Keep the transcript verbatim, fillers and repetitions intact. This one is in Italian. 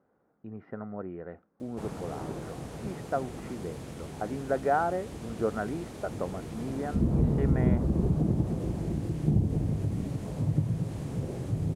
iniziano a morire uno dopo l'altro. Chi sta uccidendo? Ad indagare un giornalista, Thomas Millian, insieme